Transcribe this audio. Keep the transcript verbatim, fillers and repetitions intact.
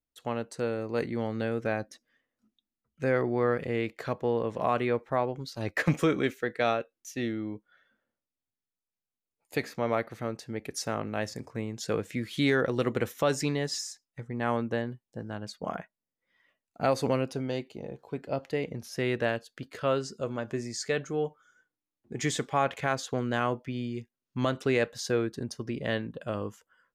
Just wanted to let you all know that there were a couple of audio problems. I completely forgot to fix my microphone to make it sound nice and clean. So if you hear a little bit of fuzziness every now and then, then that is why. I also wanted to make a quick update and say that because of my busy schedule, the Juicer Podcast will now be monthly episodes until the end of